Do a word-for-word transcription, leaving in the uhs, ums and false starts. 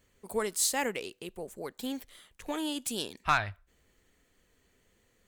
Recorded Saturday, April fourteenth, twenty eighteen. Hi.